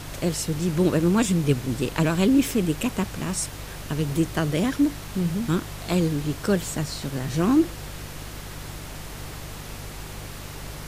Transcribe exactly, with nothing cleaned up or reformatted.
Elle se dit, bon, ben, moi je vais me débrouiller. Alors elle lui fait des cataplasmes avec des tas d'herbes. Mmh. Hein, elle lui colle ça sur la jambe.